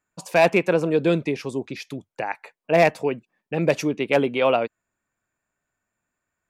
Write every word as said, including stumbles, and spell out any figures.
azt feltételezem, hogy a döntéshozók is tudták. Lehet, hogy nem becsülték eléggé alá, hogy